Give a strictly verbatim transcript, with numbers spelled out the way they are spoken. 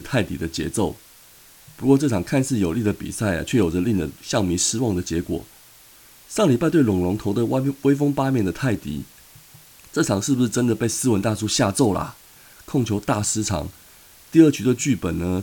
泰迪的节奏。不过这场看似有利的比赛啊，却有着令人象迷失望的结果。上礼拜对龙龙投的威风八面的泰迪，这场是不是真的被斯文大叔下咒啦？控球大失常。第二局的剧本呢，